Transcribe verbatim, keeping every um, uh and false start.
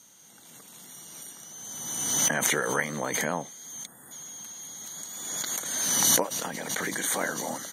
after it rained like hell. But I got a pretty good fire going.